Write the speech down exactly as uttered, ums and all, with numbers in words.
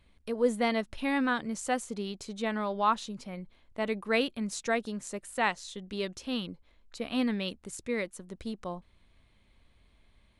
It was then of paramount necessity to General Washington that a great and striking success should be obtained to animate the spirits of the people.